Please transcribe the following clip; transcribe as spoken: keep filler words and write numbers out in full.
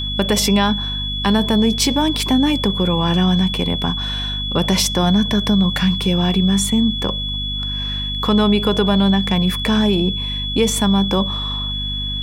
私があなたの一番汚いところを洗わなければ、私とあなたとの関係はありませんと。この御言葉の中に深いイエス様と